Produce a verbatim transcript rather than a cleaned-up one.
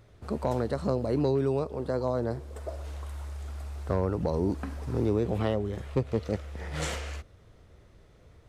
Có con này chắc hơn bảy mươi luôn á, con trai coi nè. Trời nó bự, nó như mấy con heo vậy.